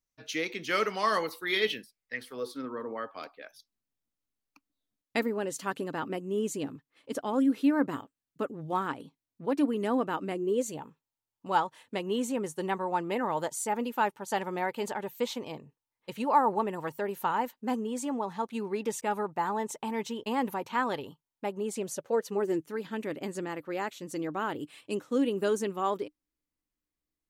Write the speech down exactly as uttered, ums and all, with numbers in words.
Jake and Joe tomorrow with free agents. Thanks for listening to the RotoWire podcast. Everyone is talking about magnesium. It's all you hear about. But why? What do we know about magnesium? Well, magnesium is the number one mineral that seventy-five percent of Americans are deficient in. If you are a woman over thirty-five, magnesium will help you rediscover balance, energy, and vitality. Magnesium supports more than three hundred enzymatic reactions in your body, including those involved in